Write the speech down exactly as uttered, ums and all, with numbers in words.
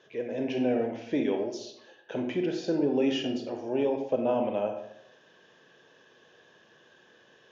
in engineering fields, computer simulations of real phenomena,